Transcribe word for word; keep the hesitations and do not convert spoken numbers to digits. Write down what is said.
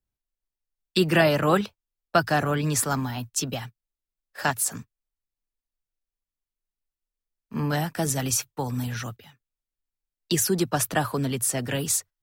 Играй роль, пока роль не сломает тебя. Хадсон. Мы оказались в полной жопе. И, судя по страху на лице Грейс,